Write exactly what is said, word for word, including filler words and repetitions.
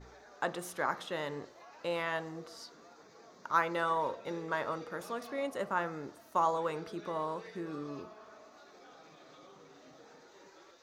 a distraction. And I know in my own personal experience, if I'm following people who